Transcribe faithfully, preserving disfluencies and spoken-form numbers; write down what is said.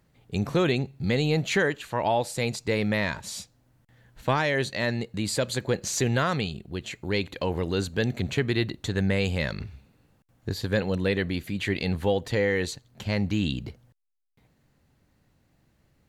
including many in church for All Saints' Day Mass. Fires and the subsequent tsunami which raked over Lisbon contributed to the mayhem. This event would later be featured in Voltaire's Candide.